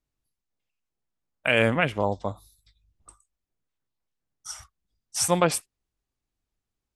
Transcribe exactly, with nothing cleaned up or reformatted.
É, mais vale, pá. Se não vais.